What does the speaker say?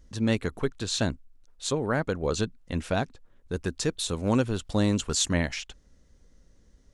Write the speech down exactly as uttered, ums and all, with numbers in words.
to make a quick descent. So rapid was it, in fact, that the tips of one of his planes was smashed.